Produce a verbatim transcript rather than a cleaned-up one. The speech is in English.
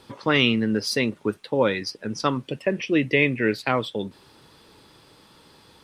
Playing in the sink with toys and some potentially dangerous household